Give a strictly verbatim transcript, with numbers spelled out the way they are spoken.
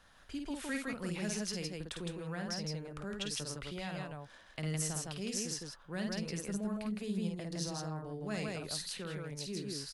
People frequently hesitate between renting and the purchase of a piano, and in some cases, renting is the more convenient and desirable way of securing its use.